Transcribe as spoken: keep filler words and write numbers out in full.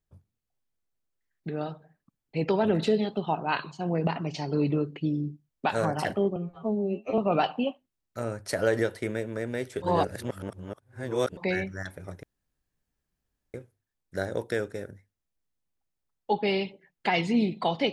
Được. Thế tôi bắt đầu trước nha, tôi hỏi bạn xong rồi bạn phải trả lời được thì bạn ờ hỏi trả lại tôi, còn không tôi hỏi bạn tiếp. ờ trả lời được thì mới mới mới chuyển lời Rồi, lại, nó, nó, nó hay đúng không, là, ok. là phải hỏi tiếp. Đấy, ok ok. Ok, cái gì có thể